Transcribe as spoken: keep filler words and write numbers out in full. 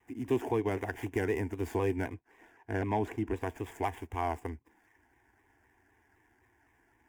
he does quite well to actually get it into the side net. Uh, most keepers that just flashes past him.